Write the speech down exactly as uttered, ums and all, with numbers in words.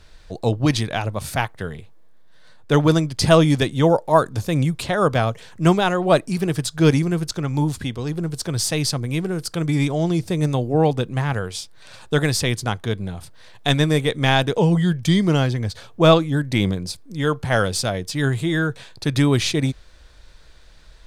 a widget out of a factory. They're willing to tell you that your art, the thing you care about, no matter what, even if it's good, even if it's going to move people, even if it's going to say something, even if it's going to be the only thing in the world that matters, they're going to say it's not good enough. And then they get mad, oh, you're demonizing us. Well, you're demons. You're parasites. You're here to do a shitty